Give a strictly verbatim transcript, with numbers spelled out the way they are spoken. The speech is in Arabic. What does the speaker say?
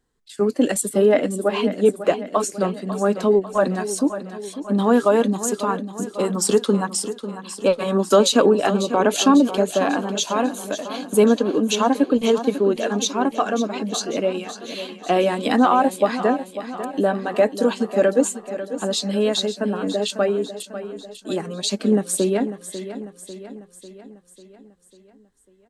الشروط الأساسية إن الواحد يبدأ أصلا في إن هو يطور نفسه، إن هو يغير نفسيته عن نظرته لنفسه. يعني ما افضلش أقول أنا ما بعرفش أعمل كذا، أنا مش هعرف زي ما أنت بتقول مش هعرف آكل هيلثي فود، أنا مش هعرف أقرأ، ما بحبش القراية. آه يعني أنا أعرف واحدة لما جت تروح للثيرابيست علشان هي شايفة إن عندها شوية يعني مشاكل نفسية،